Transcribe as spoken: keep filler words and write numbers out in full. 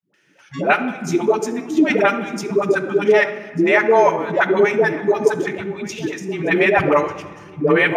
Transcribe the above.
Rantující důchodci, ty musí být rantující důchodce, protože ty jako takovej ten důchodce překypující štěstím nevědá proč, to je